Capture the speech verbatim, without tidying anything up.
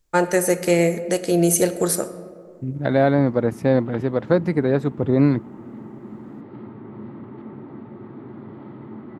antes de que, de que inicie el curso. Dale, dale, me parece, me parece perfecto y que te vaya súper bien